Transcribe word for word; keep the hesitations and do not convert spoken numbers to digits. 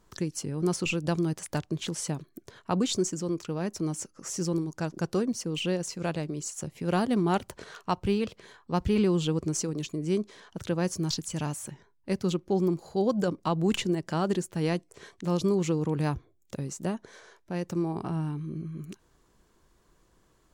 открытие. У нас уже давно этот старт начался. Обычно сезон открывается, у нас к сезону мы готовимся уже с февраля месяца. Февраль, март, апрель. В апреле уже вот на сегодняшний день открываются наши террасы. Это уже полным ходом обученные кадры стоять должны уже у руля. То есть, да, поэтому... Э,